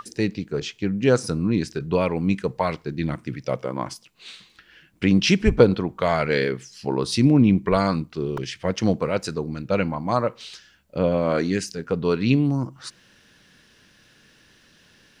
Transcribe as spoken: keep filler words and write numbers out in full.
Estetică și chirurgia sânului nu este doar o mică parte din activitatea noastră. Principiul pentru care folosim un implant și facem operație de augmentare mamară este că dorim